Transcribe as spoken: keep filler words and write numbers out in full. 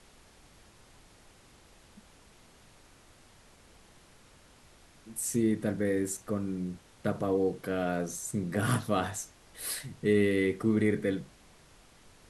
Sí, tal vez con tapabocas, gafas, eh, cubrirte el...